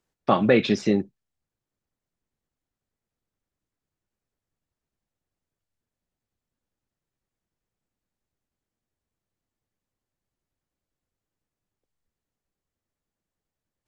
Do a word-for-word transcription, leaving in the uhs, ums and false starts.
防备之心。